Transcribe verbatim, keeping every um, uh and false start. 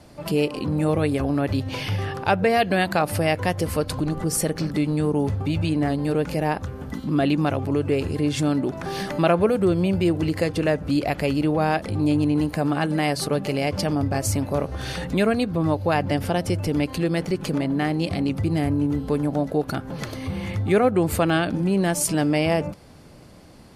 ke Nioro yawno di abaya don ka foya kate fotuguni ko cercle de Nioro bibi na Nioro kera Mali marabolo de region do marabolo do min be wuli ka jola bi aka yiriwa nyenyini kama alna ya soro gele ya chama basin koro Nioro ni Bamako adan farate teme kilometre keme nani ani binani bonyogon ko kan yoro don fana mina slamaya